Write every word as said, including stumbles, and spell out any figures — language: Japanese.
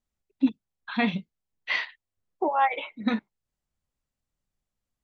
はい。怖い。